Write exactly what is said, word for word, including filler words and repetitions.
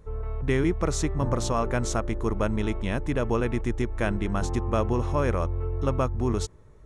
Dewi Persik mempersoalkan sapi kurban miliknya tidak boleh dititipkan di Masjid Babul Hoirot, Lebak Bulus.